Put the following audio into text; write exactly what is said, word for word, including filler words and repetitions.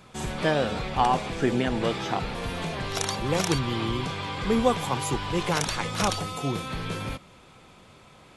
Master of Premium Workshop และวันนี้ไม่ว่าความสุขในการถ่ายภาพของคุณ